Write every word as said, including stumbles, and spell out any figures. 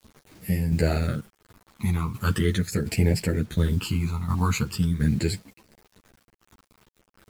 And, uh, you know, at the age of thirteen, I started playing keys on our worship team and just